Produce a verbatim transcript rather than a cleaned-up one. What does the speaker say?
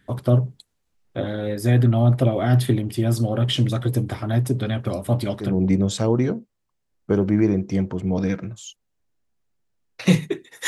اكتر. آه، زائد ان هو انت لو قاعد في الامتياز ما وراكش مذاكره امتحانات، الدنيا بتبقى فاضيه En اكتر. un dinosaurio, pero vivir en tiempos modernos.